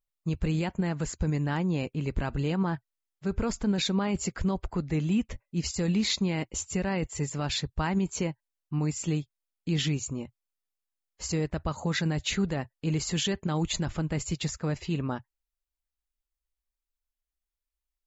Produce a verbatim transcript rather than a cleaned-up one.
неприятное воспоминание или проблема, вы просто нажимаете кнопку «Delete», и все лишнее стирается из вашей памяти, мыслей и жизни. Все это похоже на чудо или сюжет научно-фантастического фильма.